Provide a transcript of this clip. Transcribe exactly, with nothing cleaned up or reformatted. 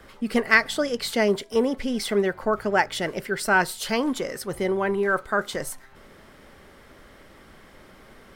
You can actually exchange any piece from their core collection if your size changes within one year of purchase.